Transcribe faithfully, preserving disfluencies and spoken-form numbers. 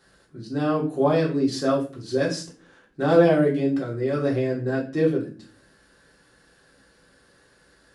who's now quietly self-possessed, not arrogant, on the other hand, not diffident.